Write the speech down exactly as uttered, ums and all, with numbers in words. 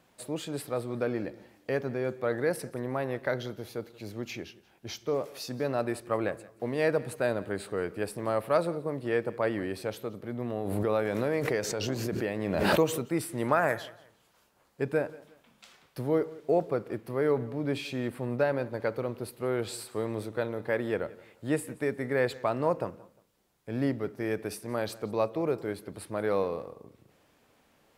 Слушали, сразу удалили. Это дает прогресс и понимание, как же ты все-таки звучишь и что в себе надо исправлять. У меня это постоянно происходит. Я снимаю фразу какую-нибудь, я это пою. Если я что-то придумал в голове новенькое, я сажусь за пианино. То, что ты снимаешь, это твой опыт и твой будущий фундамент, на котором ты строишь свою музыкальную карьеру. Если ты это играешь по нотам, либо ты это снимаешь с таблатуры, то есть ты посмотрел